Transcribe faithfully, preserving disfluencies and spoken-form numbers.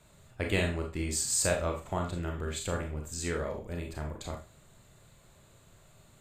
Again, with these set of quantum numbers starting with zero, anytime we're talking